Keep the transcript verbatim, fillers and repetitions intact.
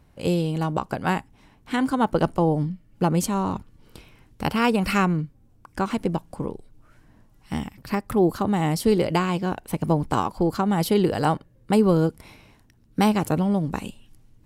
เองลองบอกกันว่าห้ามเข้ามาเปิดกระโปรงเราไม่ชอบแต่ถ้ายังทำก็ให้ไปบอกครูถ้าครูเข้ามาช่วยเหลือได้ก็ใส่กระโปรงต่อครูเข้ามาช่วยเหลือแล้วไม่เวิร์กแม่ก็จะต้องลงไป